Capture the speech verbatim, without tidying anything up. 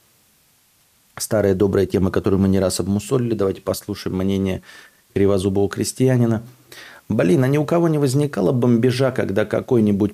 Старая добрая тема, которую мы не раз обмусолили. Давайте послушаем мнение кривозубого крестьянина. Блин, а ни у кого не возникало бомбежа, когда какой-нибудь